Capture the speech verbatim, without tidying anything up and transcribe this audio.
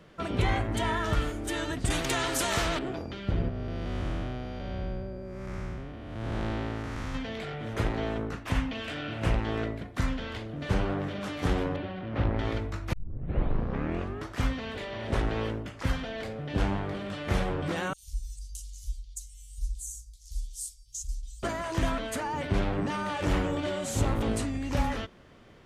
Get down till the truth comes up. Yeah. Stand uptight, not able to suffer too.